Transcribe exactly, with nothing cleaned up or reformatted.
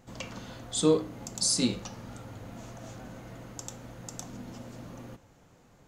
So see,